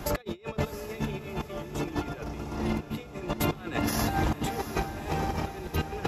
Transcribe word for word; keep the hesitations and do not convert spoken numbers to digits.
इसका ये मतलब नहीं है कि इनकी यूज नहीं की जाती, कि इंसान है